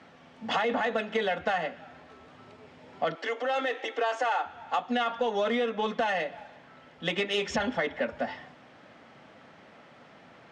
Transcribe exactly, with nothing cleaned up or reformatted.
भाई भाई बन के लड़ता है, और त्रिपुरा में तिपरासा अपने आप को वॉरियर बोलता है, लेकिन एक संग फाइट करता है।